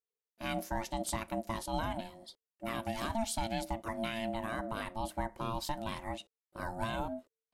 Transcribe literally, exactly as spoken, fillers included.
and First and Second Thessalonians. Now the other cities that were named in our Bibles where Paul sent letters are Rome,